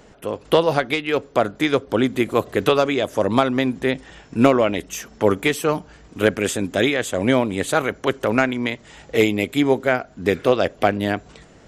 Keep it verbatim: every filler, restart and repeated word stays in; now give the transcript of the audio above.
todos aquellos partidos políticos que todavía formalmente no lo han hecho, porque eso representaría esa unión y esa respuesta unánime e inequívoca de toda España